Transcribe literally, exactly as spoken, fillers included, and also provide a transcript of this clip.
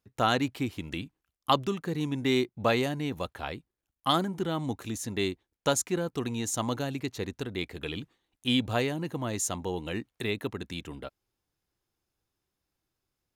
താരിഖെ ഹിന്ദി, അബ്ദുൽ കരീമിന്റെ ബയാനെ വഖായ്, ആനന്ദ് റാം മുഖ്ലിസിന്റെ തസ്കിറ തുടങ്ങിയ സമകാലിക ചരിത്രരേഖകളിൽ ഈ ഭയാനകമായ സംഭവങ്ങൾ രേഖപ്പെടുത്തിയിട്ടുണ്ട്.